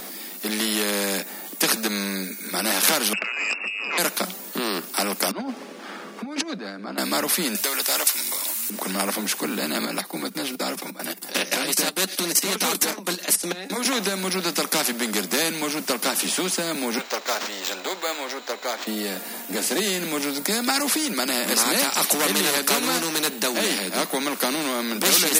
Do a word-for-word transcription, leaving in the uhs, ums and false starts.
اللي تخدم معناها خارج الفرقة على القانون موجودة، معناها معروفين، الدولة تعرفهم، ممكن ما نعرفهمش كل، أنا ما الحكومة تنجم تعرفهم. أنا حسابات تونسية تعرفهم بالأسماء موجودة موجودة تلقاه في بنقردان، موجود تلقاه في سوسة، موجود تلقاه في جندوبة، موجود تلقاه في قصرين، موجود معروفين، معناها أسماء أقوى من القانون ومن الدولة، أقوى من القانون ومن الدولة.